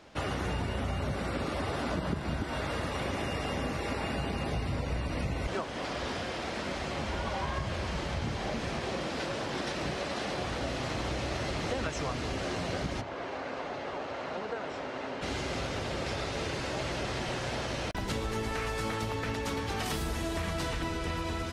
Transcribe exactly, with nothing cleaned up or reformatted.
Deme şu an. Onu deme şu an.